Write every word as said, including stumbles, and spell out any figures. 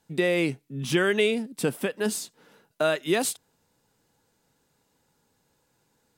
day journey to fitness. Uh, yes.